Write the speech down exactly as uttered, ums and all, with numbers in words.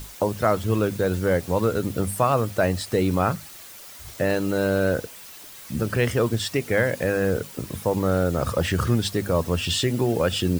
Oh, trouwens, heel leuk tijdens werk. We hadden een, een Valentijnsthema. En uh, dan kreeg je ook een sticker. Uh, van, uh, nou, als je een groene sticker had, was je single. Als je een